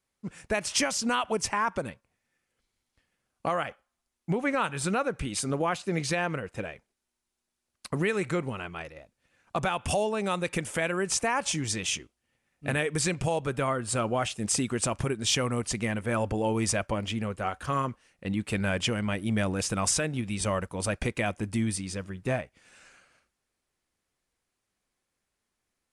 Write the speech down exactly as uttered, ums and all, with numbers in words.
That's just not what's happening. All right, moving on. There's another piece in the Washington Examiner today. A really good one, I might add, about polling on the Confederate statues issue. And it was in Paul Bedard's uh, Washington Secrets. I'll put it in the show notes again, available always at Bongino dot com. And you can uh, join my email list, and I'll send you these articles. I pick out the doozies every day.